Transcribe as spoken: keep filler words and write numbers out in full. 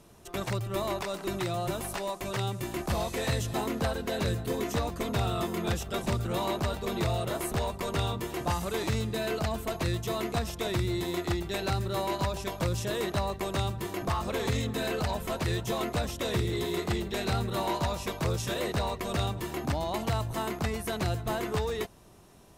خود را با دنیا رسوا کنم تا که عشقم در دل تو جا کنم. عشق خود را با دنیا رسوا کنم. بهر این دل آفت جان گشته ای، این دلم را عاشق شیدا کنم. بهر این دل آفت جان گشته ای، این دلم را عاشق شیدا کنم. ماه لبخند میزند بر روی